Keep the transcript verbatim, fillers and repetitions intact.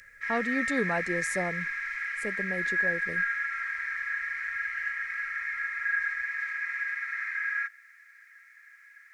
"How do you do, my dear son?" said the Major gravely.